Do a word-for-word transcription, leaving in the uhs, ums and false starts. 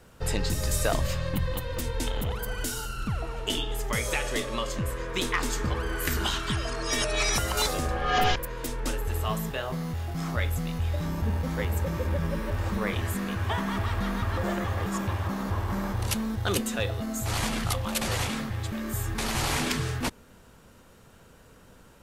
Attention to self. E is for exaggerated emotions. Theatrical. What does this all spell? Praise me. Praise me. Praise me. Praise me. Let me tell you a little something about my living arrangements.